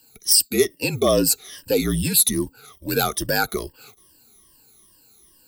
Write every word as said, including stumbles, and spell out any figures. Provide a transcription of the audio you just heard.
spit and buzz that you're used to without tobacco.